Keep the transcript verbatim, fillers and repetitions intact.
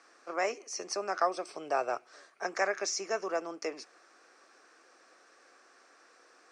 servei sense una causa fundada, encara que siga durant un temps